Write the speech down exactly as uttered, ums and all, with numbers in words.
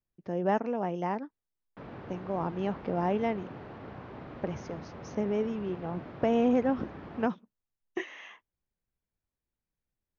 Y verlo bailar, tengo amigos que bailan y precioso, se ve divino, pero no,